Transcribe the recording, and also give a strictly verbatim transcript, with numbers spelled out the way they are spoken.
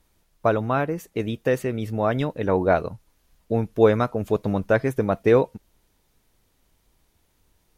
Palomares edita ese mismo año "El ahogado", un poema con fotomontajes de Mateo Manrique.